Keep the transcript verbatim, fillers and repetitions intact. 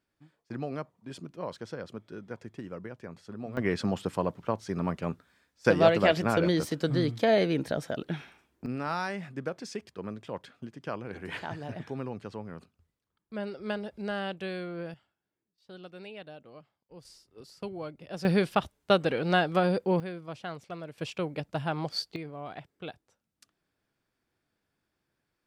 Så det är många, det är som ett, ja, ska jag säga, som ett detektivarbete egentligen. Så det är många grejer som måste falla på plats innan man kan säga det. Var det, det kanske inte så mysigt att dyka mm. i vintras heller? Nej, det är bättre sikt då, men det är klart, lite kallare är det. Kallare. På med långkalsonger. Men, men när du kilade ner där då och såg, alltså hur fattade du? När, och hur var känslan när du förstod att det här måste ju vara äpplet?